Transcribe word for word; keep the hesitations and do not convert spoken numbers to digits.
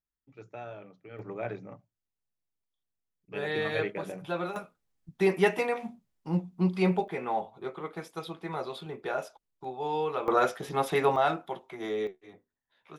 Siempre está en los primeros lugares, ¿no? De Eh, Latinoamérica. pues la- la verdad, ti- ya tiene un, un- un tiempo que no. Yo creo que estas últimas dos Olimpiadas que hubo, la verdad es que sí nos ha ido mal porque